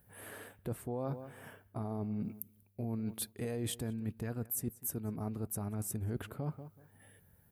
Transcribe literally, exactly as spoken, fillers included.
davor. Ähm, und er ist dann mit der Zeit zu einem anderen Zahnarzt in Höchst gekommen.